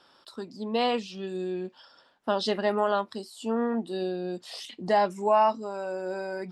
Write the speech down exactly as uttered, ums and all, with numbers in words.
entre guillemets, je enfin, j'ai vraiment l'impression de d'avoir, heu